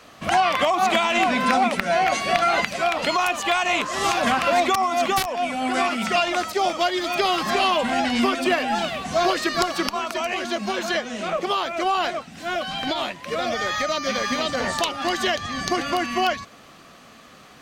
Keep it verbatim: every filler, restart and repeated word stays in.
Go, Scotty! Come on, Scotty! Let's go, let's go! Come on, Scotty, let's go, buddy, let's go, let's go! Push it! Push it, push it, push it, push it, push it! Come on, come on! Come on, get under there, get under there, get under there! Fuck, push it! Push, push, push!